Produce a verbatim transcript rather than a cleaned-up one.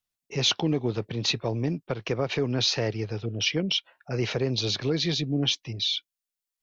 És coneguda principalment perquè va fer una sèrie de donacions a diferents esglésies i monestirs.